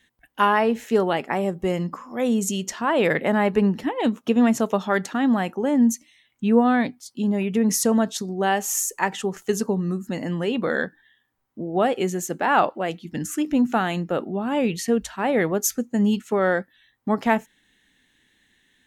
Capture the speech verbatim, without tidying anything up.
I feel like I have been crazy tired, and I've been kind of giving myself a hard time like, Linz, you aren't, you know, you're doing so much less actual physical movement in labor. What is this about? Like, you've been sleeping fine, but why are you so tired? What's with the need for more caffeine?